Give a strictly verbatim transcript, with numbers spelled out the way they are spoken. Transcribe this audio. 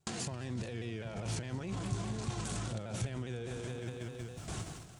find a uh, family, a family that